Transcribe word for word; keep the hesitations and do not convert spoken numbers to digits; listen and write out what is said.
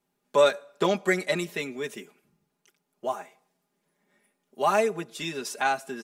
But don't bring anything with you. Why? Why would Jesus ask the